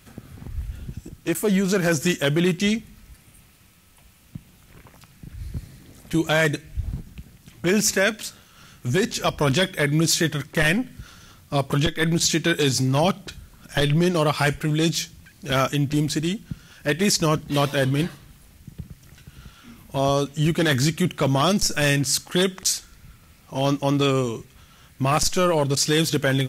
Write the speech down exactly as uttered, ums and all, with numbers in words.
if a user has the ability to add build steps which a project administrator can, a project administrator is not admin or a high privilege uh, in TeamCity, at least not, not admin. Uh, you can execute commands and scripts on, on the master or the slaves depending